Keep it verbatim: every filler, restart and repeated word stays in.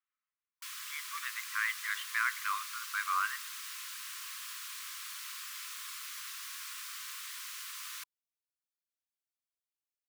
Die Zulässigkeit der Sperrklausel bei Wahlen.